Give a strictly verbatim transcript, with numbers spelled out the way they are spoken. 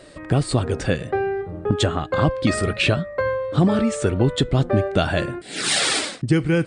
का स्वागत है, जहां आपकी सुरक्षा हमारी सर्वोच्च प्राथमिकता है। जब रात